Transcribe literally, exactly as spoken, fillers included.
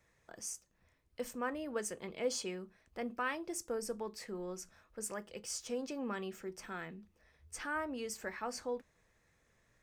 If money wasn't an issue, then buying disposable tools was like exchanging money for time. Time used for household